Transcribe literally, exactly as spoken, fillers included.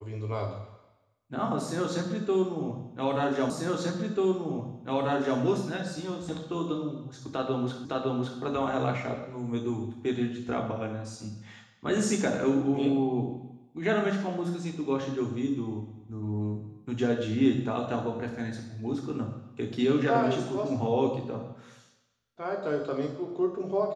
ouvindo nada? Não, assim, eu sempre estou no na horário de almoço, eu sempre estou no na horário de almoço, né, assim, eu sempre estou dando um escutado uma música escutado uma música para dar uma relaxada no meio do do período de trabalho, né, assim. Mas assim, cara, Sim. o o geralmente qual música, assim, tu gosta de ouvir do no no dia a dia e tal, tem alguma preferência por música ou não? Porque aqui eu Ah, geralmente eu escuto um gosto. rock e tal. Ah, então eu também cu- curto um rock.